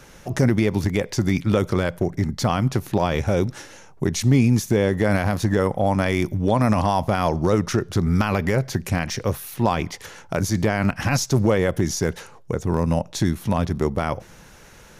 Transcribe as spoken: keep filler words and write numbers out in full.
not going to be able to get to the local airport in time to fly home, which means they're going to have to go on a one and a half hour road trip to Malaga to catch a flight. Uh, Zidane has to weigh up, he said, whether or not to fly to Bilbao.